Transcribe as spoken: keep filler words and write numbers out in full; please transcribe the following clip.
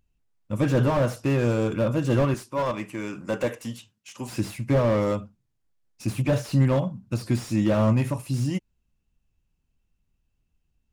En fait, j'adore l'aspect. Euh, en fait, j'adore les sports avec euh, de la tactique. Je trouve que c'est super, euh, c'est super stimulant parce que c'est, il y a un effort physique.